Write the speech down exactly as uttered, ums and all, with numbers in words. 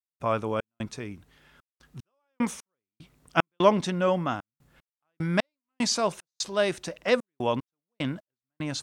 by the way, nineteen. Though I am free and belong to no man, I make myself a slave to everyone to win as many as